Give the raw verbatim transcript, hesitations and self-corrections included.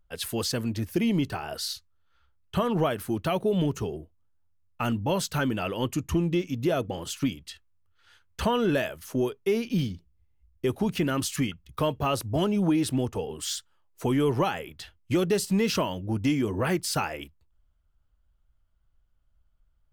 That's four hundred seventy-three meters. Turn right for Tako Motor and bus terminal onto Tunde Idiagbon Street. Turn left for A E Ekukinam Street, come past Bonnie Ways Motors. For your ride, your destination will be your right side.